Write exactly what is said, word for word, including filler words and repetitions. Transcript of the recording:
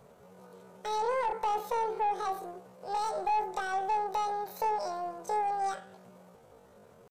I know a person who has met both Dalvin Benson and Junior